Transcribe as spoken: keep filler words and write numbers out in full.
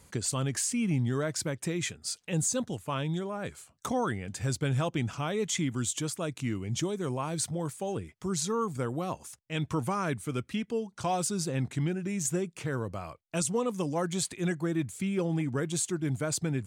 Focus on exceeding your expectations and simplifying your life. Corient has been helping high achievers just like you enjoy their lives more fully, preserve their wealth, and provide for the people, causes, and communities they care about. As one of the largest integrated fee-only registered investment advisors